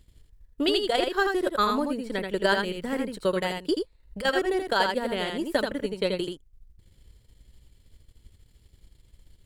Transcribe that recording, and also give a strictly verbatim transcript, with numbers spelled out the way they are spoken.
మీ గైర్హాజరు ఆమోదించినట్లుగా నిర్ధారించుకోవడానికి గవర్నర్ కార్యాలయాన్ని సంప్రదించండి.